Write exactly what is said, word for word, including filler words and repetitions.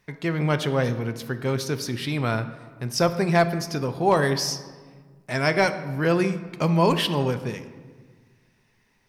Not giving much away, but it's for Ghost of Tsushima, and something happens to the horse, and I got really emotional with it.